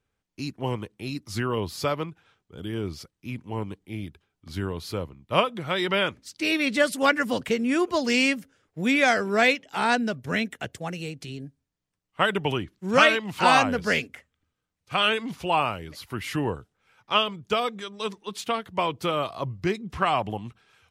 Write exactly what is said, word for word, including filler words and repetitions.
eight one eight zero seven. That is eight one eight zero seven. Doug, how you been? Stevie, just wonderful. Can you believe we are right on the brink of twenty eighteen? Hard to believe. Right Time flies. on the brink. Time flies, for sure. Um, Doug, let, let's talk about uh, a big problem